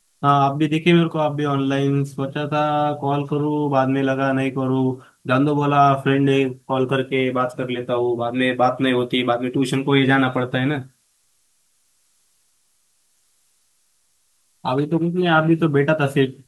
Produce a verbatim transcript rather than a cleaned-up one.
हाँ, आप भी दिखे मेरे को, आप भी ऑनलाइन, सोचा था कॉल करूँ, बाद में लगा नहीं करूँ। जान दो, बोला फ्रेंड है, कॉल करके बात कर लेता हूँ, बाद में बात नहीं होती, बाद में ट्यूशन को ही जाना पड़ता है ना। अभी तो कुछ नहीं, अभी तो बैठा था सिर्फ।